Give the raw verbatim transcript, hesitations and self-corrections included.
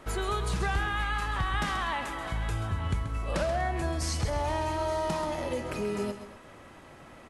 to try when the static clears.